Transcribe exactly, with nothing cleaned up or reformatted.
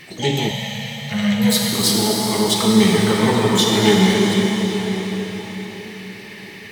Видите, несколько слов о русском мире, которым, к сожалению,